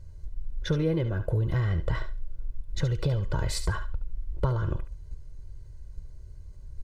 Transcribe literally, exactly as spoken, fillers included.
Se oli enemmän kuin ääntä. Se oli keltaista, palanut.